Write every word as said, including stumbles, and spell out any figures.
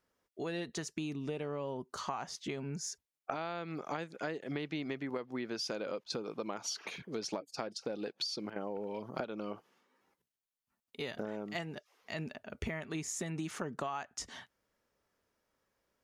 would it just be literal costumes? Um, I, I maybe maybe Web Weavers set it up so that the mask was like tied to their lips somehow, or I don't know. Yeah, um, and and apparently Cindy forgot